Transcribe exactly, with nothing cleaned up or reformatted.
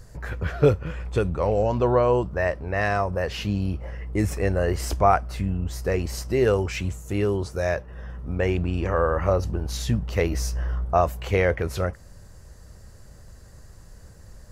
to go on the road, that now that she is in a spot to stay still, she feels that maybe her husband's suitcase of care, concern,